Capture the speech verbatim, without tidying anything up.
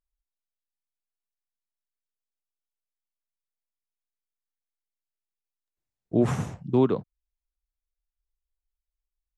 Uf, duro.